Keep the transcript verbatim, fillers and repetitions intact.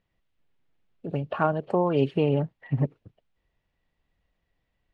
네, 다음에 또 얘기해요.